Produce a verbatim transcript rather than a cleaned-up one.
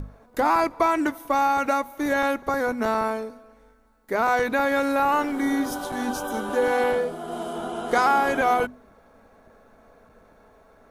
Call upon the Father for help on your night. Guide on your along these streets today. Guide all.